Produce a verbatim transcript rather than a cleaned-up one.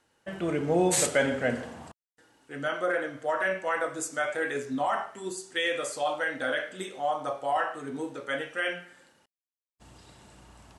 To remove the penetrant. Remember, an important point of this method is not to spray the solvent directly on the part to remove the penetrant.